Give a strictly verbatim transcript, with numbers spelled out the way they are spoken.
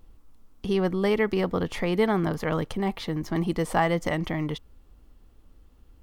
He would later be able to trade in on those early connections when he decided to enter into